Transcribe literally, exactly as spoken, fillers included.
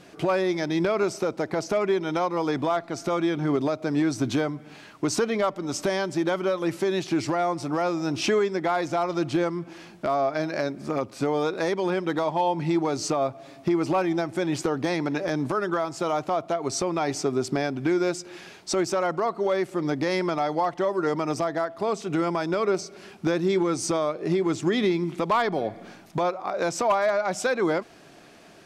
playing, and he noticed that the custodian, an elderly black custodian who would let them use the gym, was sitting up in the stands. He'd evidently finished his rounds, and rather than shooing the guys out of the gym uh, and, and uh, to enable him to go home, he was, uh, he was letting them finish their game. And, and Vernon Ground said, I thought that was so nice of this man to do this. So he said, I broke away from the game and I walked over to him, and as I got closer to him, I noticed that he was, uh, he was reading the Bible. But I, so I, I said to him,